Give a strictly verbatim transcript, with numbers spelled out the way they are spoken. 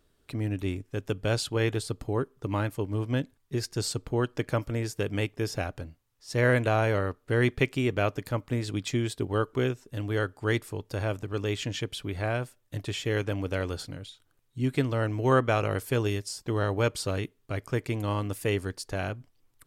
community that the best way to support the mindful movement is to support the companies that make this happen. Sarah and I are very picky about the companies we choose to work with, and we are grateful to have the relationships we have and to share them with our listeners. You can learn more about our affiliates through our website by clicking on the Favorites tab,